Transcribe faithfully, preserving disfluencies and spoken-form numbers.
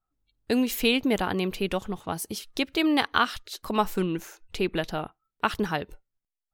irgendwie fehlt mir da an dem Tee doch noch was. Ich gebe dem eine acht Komma fünf Teeblätter. acht Komma fünf.